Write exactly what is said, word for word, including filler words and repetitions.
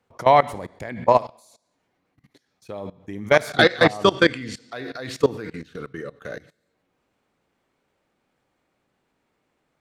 card for like ten bucks. So the investment. I, I still think he's. I, I still think he's going to be okay.